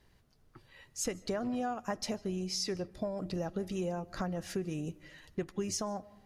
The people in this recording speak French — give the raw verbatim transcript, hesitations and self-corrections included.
Cette dernière atterrit sur le pont de la rivière Kanafuri, le brisant